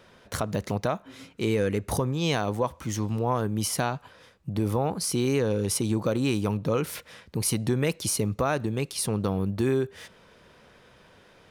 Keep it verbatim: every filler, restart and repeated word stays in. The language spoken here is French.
Trap d'Atlanta. Et euh, les premiers à avoir plus ou moins mis ça devant, c'est, euh, c'est Yugari et Young Dolph. Donc c'est deux mecs qui s'aiment pas, deux mecs qui sont dans deux